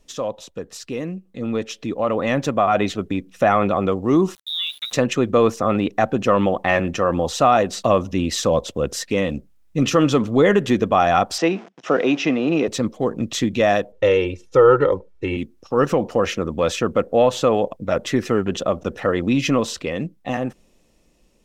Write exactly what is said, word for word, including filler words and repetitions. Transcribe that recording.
salt split skin, in which the autoantibodies would be found on the roof, potentially both on the epidermal and dermal sides of the salt split skin. In terms of where to do the biopsy, for H and E, it's important to get a third of the peripheral portion of the blister, but also about two-thirds of the perilesional skin. And